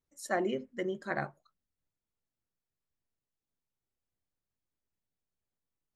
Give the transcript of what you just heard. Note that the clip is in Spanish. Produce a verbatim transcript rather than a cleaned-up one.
salir de Nicaragua.